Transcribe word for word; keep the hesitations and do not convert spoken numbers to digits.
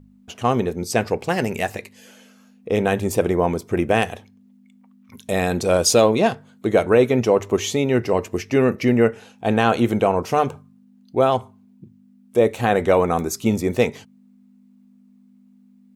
communism, central planning ethic in nineteen seventy-one was pretty bad. And uh, so, yeah, we got Reagan, George Bush Senior, George Bush Junior, and now even Donald Trump. Well, they're kind of going on this Keynesian thing.